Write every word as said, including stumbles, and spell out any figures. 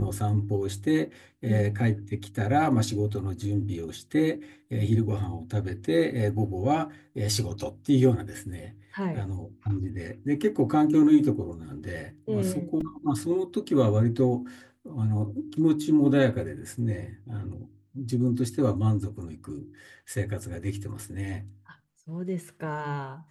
お散歩をして、えー、帰ってきたら、まあ、仕事の準備をして、えー、昼ご飯を食べて、えー、午後は、えー、仕事っていうようなですね、はい、あの感じで、で結構環境のいいところなんで、まあ、そこ、まあ、その時は割とあの気持ちも穏やかでですね、あの自分としては満足のいく生活ができてますね。あ、そうですか。